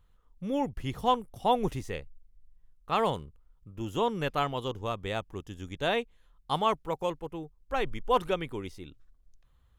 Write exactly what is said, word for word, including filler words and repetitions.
মোৰ ভীষণ খং উঠিছে কাৰণ দুজন নেতাৰ মাজত হোৱা বেয়া প্ৰতিযোগিতাই আমাৰ প্ৰকল্পটো প্ৰায় বিপথগামী কৰিছিল।